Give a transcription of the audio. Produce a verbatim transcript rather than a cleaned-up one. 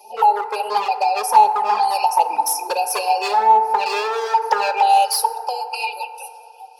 pero la cabeza por la mano de las armas. Gracias a Dios fue leve, fue más el susto que el golpe.